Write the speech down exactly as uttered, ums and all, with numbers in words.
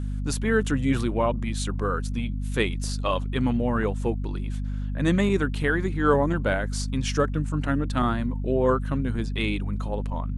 The spirits are usually wild beasts or birds, the fates of immemorial folk belief, and they may either carry the hero on their backs, instruct him from time to time, or come to his aid when called upon.